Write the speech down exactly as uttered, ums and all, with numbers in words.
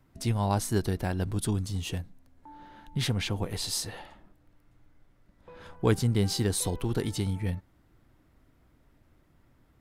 金娃娃似的对待，忍不住问敬轩：“你什么时候回 S 市？”我已经联系了首都的一间医院，